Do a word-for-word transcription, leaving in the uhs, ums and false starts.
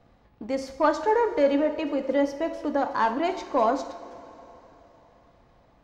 this first order derivative with respect to the average cost